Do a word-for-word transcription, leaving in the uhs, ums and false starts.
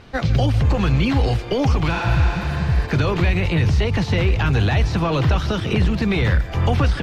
Of kom een nieuw of ongebruikt cadeau brengen in het C K C aan de Leidsewallen tachtig in Zoetermeer. Of het